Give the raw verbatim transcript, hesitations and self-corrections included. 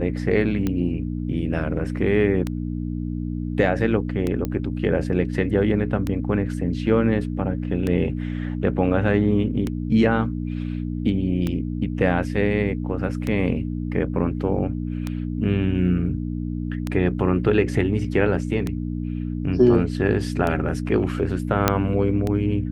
Excel y, y la verdad es que te hace lo que, lo que tú quieras. El Excel ya viene también con extensiones para que le, le pongas ahí I A y, y te hace cosas que, que de pronto mm, que de pronto el Excel ni siquiera las tiene. Sí, Entonces, la verdad es que uf, eso está muy, muy,